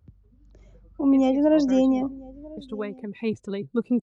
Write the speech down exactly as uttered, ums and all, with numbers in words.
У меня день рождения. Just awake him hastily, looking